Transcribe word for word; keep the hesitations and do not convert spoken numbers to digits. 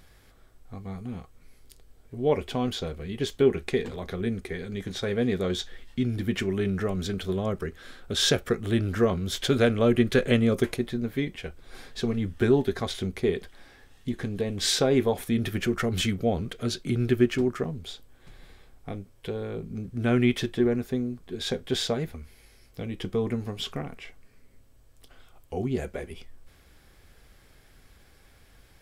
How about that? What a time saver. You just build a kit like a Linn kit and you can save any of those individual Linn drums into the library as separate Linn drums to then load into any other kit in the future. So when you build a custom kit, you can then save off the individual drums you want as individual drums. And uh, no need to do anything except just save them. No need to build them from scratch. Oh yeah, baby.